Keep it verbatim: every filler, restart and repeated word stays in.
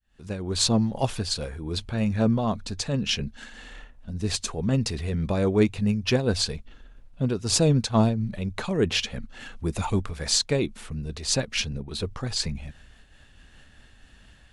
There was some officer who was paying her marked attention, and this tormented him by awakening jealousy, and at the same time encouraged him with the hope of escape from the deception that was oppressing him.